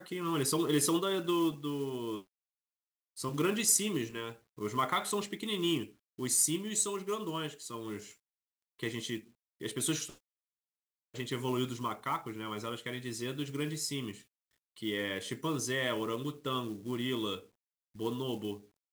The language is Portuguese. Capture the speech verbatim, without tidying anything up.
macaquinhos, não. Eles são, eles são da, do, do... São grandes símios, né? Os macacos são os pequenininhos. Os símios são os grandões, que são os... Que a gente... As pessoas... A gente evoluiu dos macacos, né? Mas elas querem dizer dos grandes símios. Que é chimpanzé, orangotango, gorila, bonobo.